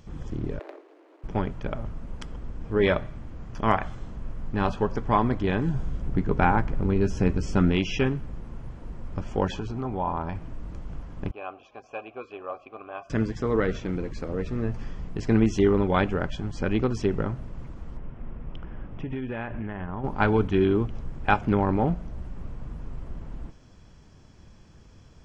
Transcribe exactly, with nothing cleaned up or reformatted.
the uh, point uh, three zero. All right, now let's work the problem again. We go back and we just say the summation of forces in the y. Again, I'm just going to set it equal to zero. It's equal to mass times acceleration, but acceleration is going to be zero in the y direction. Set it equal to zero. To do that now, I will do F normal